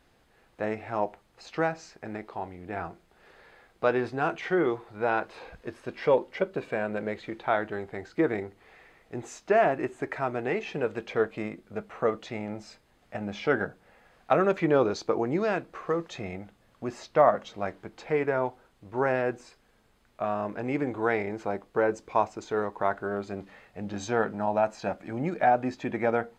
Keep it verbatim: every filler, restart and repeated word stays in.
They help stress and they calm you down. But it is not true that it's the tryptophan that makes you tired during Thanksgiving. Instead, it's the combination of the turkey, the proteins, and the sugar. I don't know if you know this, but when you add protein with starch, like potato, breads, um, and even grains, like breads, pasta, cereal, crackers, and, and dessert, and all that stuff, when you add these two together,